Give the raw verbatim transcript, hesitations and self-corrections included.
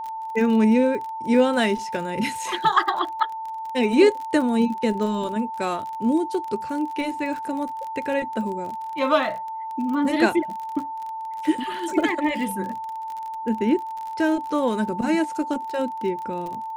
でも言う、言わないしかないですよ。なんか言ってもいいけど、なんかもうちょっと関係性が深まってから言った方が。やばい。マジですよ。間違いないです。だって言っちゃうと、なんかバイアスかかっちゃうっていうか。